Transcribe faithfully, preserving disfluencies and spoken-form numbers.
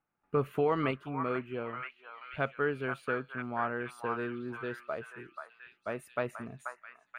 Before making mojo, peppers are soaked in water so they lose their spiciness.